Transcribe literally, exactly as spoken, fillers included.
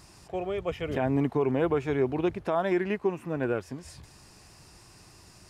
korumayı başarıyor. Kendini korumaya başarıyor. Buradaki tane eriliği konusunda ne dersiniz?